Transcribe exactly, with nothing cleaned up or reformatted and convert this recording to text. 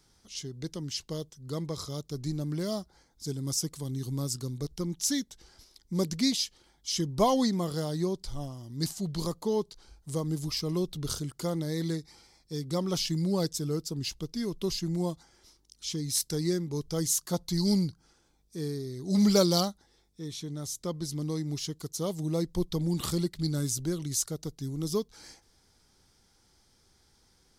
שבית המשפט, גם בהכרעת הדין המלאה, זה למעשה כבר נרמז גם בתמצית, מדגיש שבאו עם הראיות המפוברקות והמבושלות בחלקן האלה, גם לשימוע אצל היועץ המשפטי, אותו שימוע שהסתיים באותה עסקת טיעון אומללה, שנעשתה בזמנו עם משה קצב, ואולי פה תמון חלק מן ההסבר לעסקת הטיעון הזאת.